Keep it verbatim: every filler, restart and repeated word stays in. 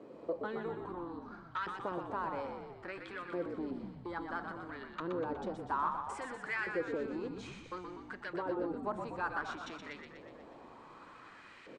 În lucru, asfaltare, trei kilometri i-am dat drumul anul acesta. Se lucrează de aici, în câteva luni vor fi gata și cei trei.